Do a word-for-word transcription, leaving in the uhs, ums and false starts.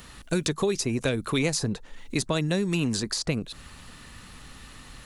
Otocoiti, though quiescent, is by no means extinct.